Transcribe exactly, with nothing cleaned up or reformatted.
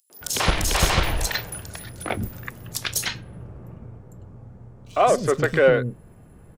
Oh, so it's like a